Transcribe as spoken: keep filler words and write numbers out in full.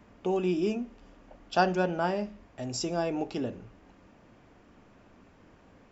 Toh Liying, Chandran Nair and Singai Mukilan.